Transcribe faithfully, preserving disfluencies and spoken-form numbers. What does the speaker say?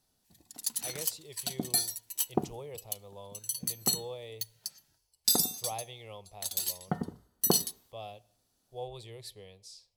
I guess if you enjoy your time alone and enjoy driving your own path alone, but what was your experience?